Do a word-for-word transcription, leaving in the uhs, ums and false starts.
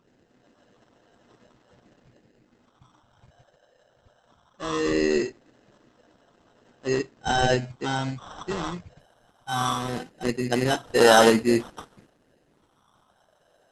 Anything coming up? Uh, I will do.